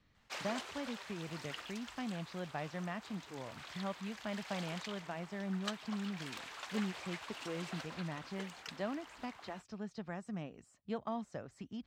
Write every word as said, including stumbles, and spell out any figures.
That's why they created their free financial advisor matching tool to help you find a financial advisor in your community. When you take the quiz and get your matches, don't expect just a list of resumes. You'll also see each